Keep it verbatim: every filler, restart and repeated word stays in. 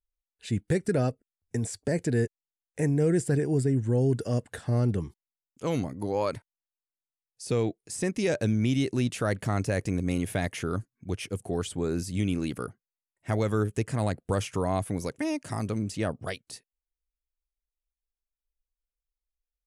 She picked it up, inspected it, and noticed that it was a rolled up condom. Oh my God. So Cynthia immediately tried contacting the manufacturer, which of course was Unilever. However, they kind of like brushed her off and was like, eh, condoms, yeah, right.